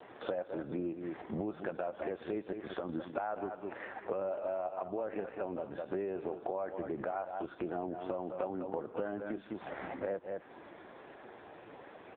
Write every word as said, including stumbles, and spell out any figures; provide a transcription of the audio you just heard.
processos de busca das receitas que são do Estado, a boa gestão da despesa, o corte de gastos que não são tão importantes, é,